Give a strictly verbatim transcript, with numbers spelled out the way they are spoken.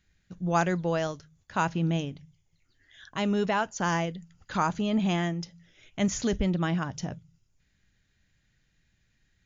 water boiled, coffee made. I move outside, coffee in hand, and slip into my hot tub.